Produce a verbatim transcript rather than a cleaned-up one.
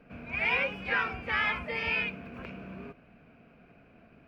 Thanks, Jump Tastic!